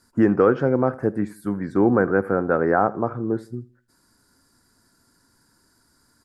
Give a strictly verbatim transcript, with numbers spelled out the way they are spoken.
Hier in Deutschland gemacht, hätte ich sowieso mein Referendariat machen müssen.